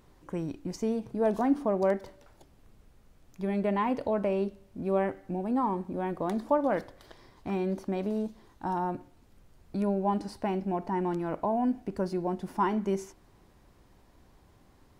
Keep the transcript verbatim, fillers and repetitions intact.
You see, you are going forward during the night or day. You are moving on, you are going forward, and maybe um, you want to spend more time on your own because you want to find this